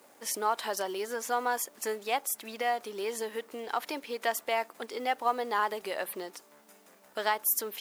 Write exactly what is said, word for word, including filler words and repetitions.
des Nordhäuser Lesesommers sind jetzt wieder die Lesehütten auf dem Petersberg und in der Promenade geöffnet. Bereits zum